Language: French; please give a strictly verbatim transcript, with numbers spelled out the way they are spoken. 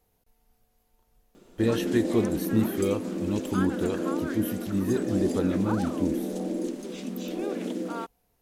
P H P Code Sniffer, un autre moteur, qui peut s'utiliser indépendamment du tools.